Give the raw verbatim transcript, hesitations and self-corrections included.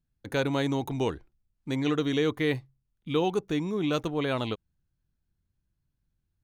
ക്കാരുമായി നോക്കുമ്പോൾ നിങ്ങളുടെ വിലയൊക്കെ ലോകത്തെങ്ങും ഇല്ലാത്ത പോലെയാണല്ലോ.